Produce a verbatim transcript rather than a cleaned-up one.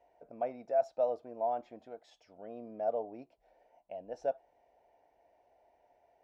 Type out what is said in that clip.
With the mighty Decibel as we launch into Extreme Metal Week, and this episode